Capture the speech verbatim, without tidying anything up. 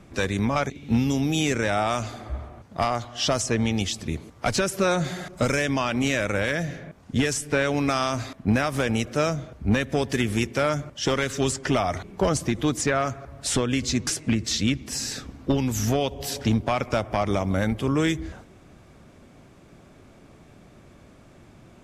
Mari, numirea a șase miniștri. Această remaniere este una neavenită, nepotrivită și o refuz clar. Constituția solicită explicit un vot din partea Parlamentului